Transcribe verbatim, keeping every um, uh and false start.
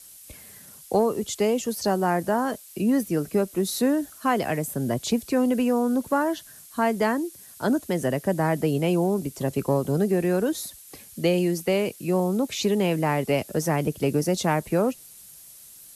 O üçte şu sıralarda Yüzyıl Köprüsü Hal arasında çift yönlü bir yoğunluk var. Hal'den Anıt Mezar'a kadar da yine yoğun bir trafik olduğunu görüyoruz. D yüzde yoğunluk Şirinevler'de özellikle göze çarpıyor.